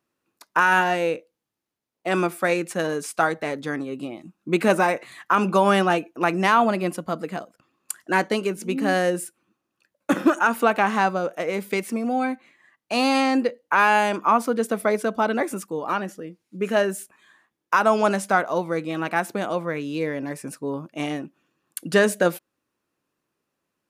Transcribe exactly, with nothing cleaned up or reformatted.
I am afraid to start that journey again because I, I'm going like, like now I want to get into public health. And I think it's because I feel like I have a, it fits me more. And I'm also just afraid to apply to nursing school, honestly, because I don't want to start over again. Like I spent over a year in nursing school and just the